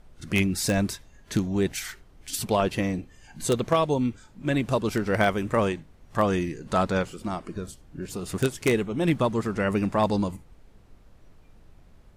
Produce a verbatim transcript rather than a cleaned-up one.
being sent to which supply chain. So the problem many publishers are having, probably probably Dotdash is not because you're so sophisticated, but many publishers are having a problem of